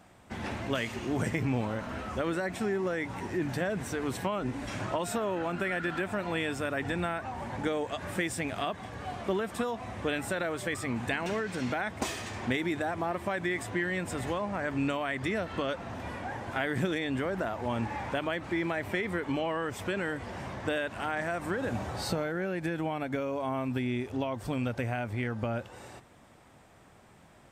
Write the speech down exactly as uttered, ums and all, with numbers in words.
Like, way more. That was actually, like, intense. It was fun. Also, one thing I did differently is that I did not go up, facing up the lift hill, but instead I was facing downwards and back. Maybe that modified the experience as well. I have no idea, but I really enjoyed that one. That might be my favorite Maurer spinner that I have ridden. So I really did want to go on the log flume that they have here, but